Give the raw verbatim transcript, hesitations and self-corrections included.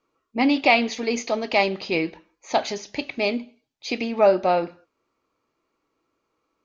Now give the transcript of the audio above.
Many games released on the GameCube, such as Pikmin, Chibi-Robo!